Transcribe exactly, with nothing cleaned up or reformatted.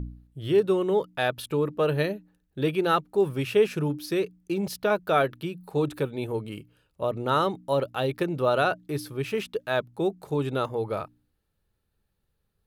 ये दोनों app store पर हैं, लेकिन आपको विशेष रूप से इंस्टाकार्ट की खोज करनी होगी और नाम और आइकन द्वारा इस विशिष्ट ऐप को खोजना होगा।